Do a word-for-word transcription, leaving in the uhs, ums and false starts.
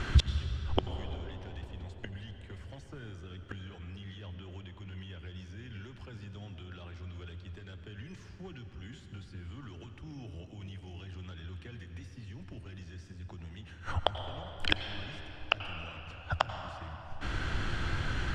Au vu de l'état des finances publiques françaises, avec plusieurs milliards d'euros d'économies à réaliser, le président de la région Nouvelle-Aquitaine appelle une fois de plus de ses voeux le retour au niveau régional et local des décisions pour réaliser ces économies, entraînant les journalistes à témoin.